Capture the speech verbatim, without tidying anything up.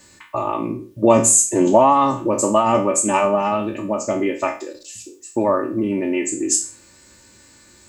um, what's in law, what's allowed, what's not allowed, and what's going to be effective for meeting the needs of these